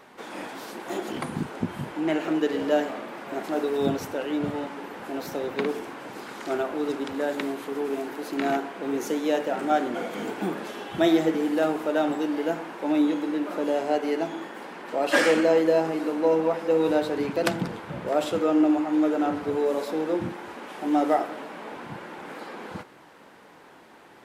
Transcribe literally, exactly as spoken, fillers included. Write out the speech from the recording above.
إن الحمد لله نحمده ونستعينه ونستغفره ونعوذ بالله من شرور أنفسنا ومن سيئات أعمالنا من يهده الله فلا مضل له ومن يضلل فلا هادي له وأشهد أن لا إله إلا الله وحده لا شريك له وأشهد أن محمدا عبده ورسوله أما بعد